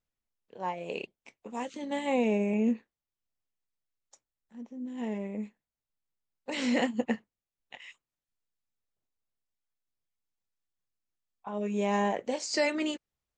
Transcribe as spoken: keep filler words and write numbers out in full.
Like, I don't know. I don't know. Oh yeah, there's so many